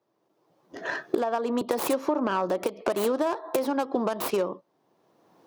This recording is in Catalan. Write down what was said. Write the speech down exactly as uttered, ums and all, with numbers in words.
La delimitació formal d'aquest període és una convenció.